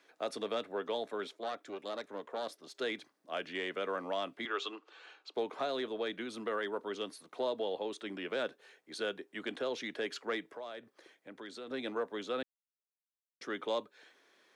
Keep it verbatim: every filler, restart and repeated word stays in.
That's an event where golfers flock to Atlantic from across the state. I G A veteran Ron Peterson spoke highly of the way Duesenberry represents the club while hosting the event. He said, "You can tell she takes great pride in presenting and representing the country club